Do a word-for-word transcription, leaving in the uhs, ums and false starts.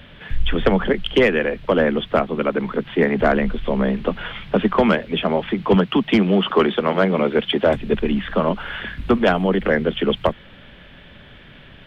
ci possiamo chiedere qual è lo stato della democrazia in Italia in questo momento, ma siccome diciamo come tutti i muscoli se non vengono esercitati deperiscono, dobbiamo riprenderci lo spazio